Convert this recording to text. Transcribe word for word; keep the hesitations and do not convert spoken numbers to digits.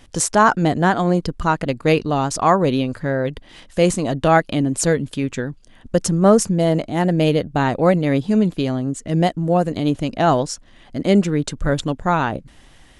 To stop meant not only to pocket a great loss already incurred, facing a dark and uncertain future, but to most men animated by ordinary human feelings, it meant more than anything else, an injury to personal pride.